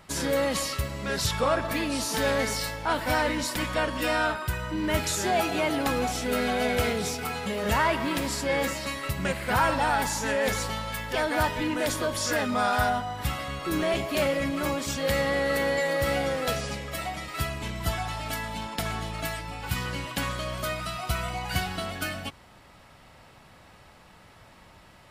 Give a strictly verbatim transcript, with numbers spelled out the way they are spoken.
Με σκόρπισες, αχάριστη καρδιά, με ξεγελούσες, με ράγισες, με χάλασες κι αγάπη μες στο ψέμα με κερνούσες.